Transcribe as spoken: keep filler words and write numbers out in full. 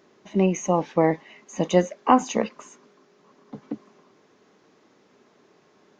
telephony software such as Asterisk.